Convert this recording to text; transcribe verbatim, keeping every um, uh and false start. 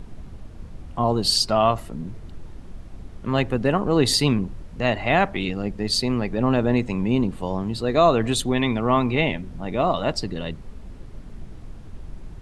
all this stuff, and I'm like, but they don't really seem that happy. Like, they seem like they don't have anything meaningful. And he's like, oh, they're just winning the wrong game. Like, oh, that's a good idea.